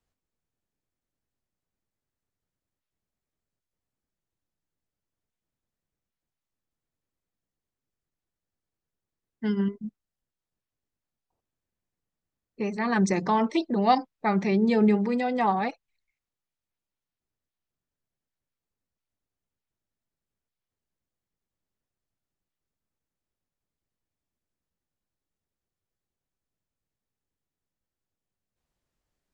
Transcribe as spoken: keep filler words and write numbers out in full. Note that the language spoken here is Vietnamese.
Ừ. Kể ra làm trẻ con thích đúng không? Cảm thấy nhiều niềm vui nho nhỏ ấy.